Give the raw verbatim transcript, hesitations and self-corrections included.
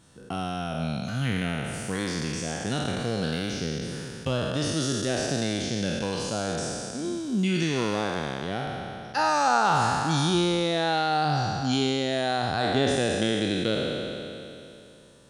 Uh, I'm not afraid to do that. Not the culmination, but this was a destination that both sides knew they were arriving at, yeah? Ah, yeah, yeah, I guess that's maybe the best.